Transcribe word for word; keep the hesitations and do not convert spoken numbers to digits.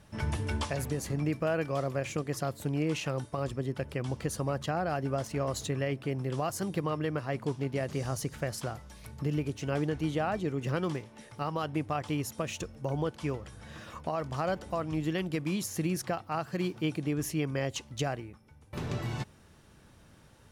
SBS Hindi पर गौरव वैष्णव के साथ सुनिए शाम पाँच बजे तक के मुख्य समाचार। आदिवासी ऑस्ट्रेलियाई के निर्वासन के मामले में हाईकोर्ट ने दिया ऐतिहासिक फैसला। दिल्ली के चुनावी नतीजे आज, रुझानों में आम आदमी पार्टी स्पष्ट बहुमत की ओर। और भारत और न्यूजीलैंड के बीच सीरीज का आखिरी एक दिवसीय मैच जारी।